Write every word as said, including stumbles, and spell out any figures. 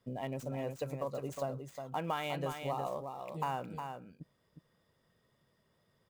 I know something that's difficult, at least on, on my end as well. Um, um,